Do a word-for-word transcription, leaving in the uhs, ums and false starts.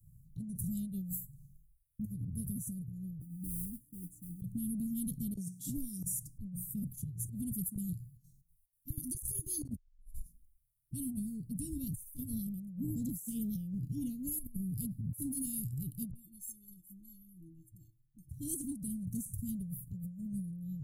and the kind of, like I said earlier, love, like subject matter behind it that is just infectious, even if it's not. I don't, this could have been, I don't know, a game about sailing in the world of sailing, you know, whatever. I, something I, I, I don't necessarily familiar with, but because it was done with this kind of, of humor and love,